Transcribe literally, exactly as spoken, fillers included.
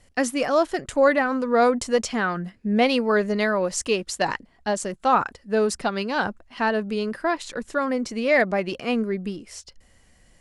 As the elephant tore down the road to the town, many were the narrow escapes that, as I thought, those coming up had of being crushed or thrown into the air by the angry beast.